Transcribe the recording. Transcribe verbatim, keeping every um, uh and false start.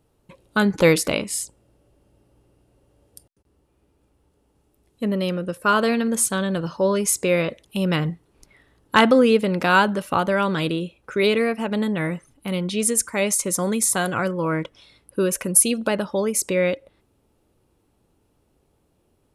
on Thursdays. In the name of the Father, and of the Son, and of the Holy Spirit. Amen. I believe in God, the Father Almighty, creator of heaven and earth, and in Jesus Christ, his only Son, our Lord, who was conceived by the Holy Spirit,